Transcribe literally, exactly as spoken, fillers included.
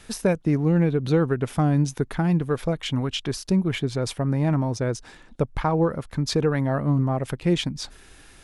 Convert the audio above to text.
Notice that the learned observer defines the kind of reflection which distinguishes us from the animals as the power of considering our own modifications.